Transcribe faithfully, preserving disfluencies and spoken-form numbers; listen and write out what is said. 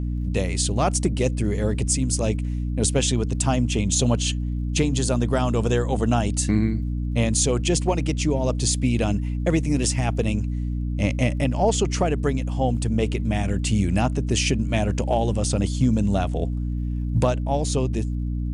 day. So lots to get through, Eric. It seems like, you know, especially with the time change, so much changes on the ground over there overnight. Mm-hmm. And so just want to get you all up to speed on everything that is happening and, and also try to bring it home to make it matter to you. Not that this shouldn't matter to all of us on a human level, but also the